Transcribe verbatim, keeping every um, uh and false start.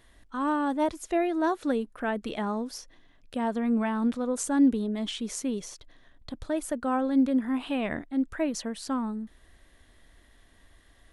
"Ah, that is very lovely!" cried the elves, gathering round little Sunbeam as she ceased, to place a garland in her hair and praise her song.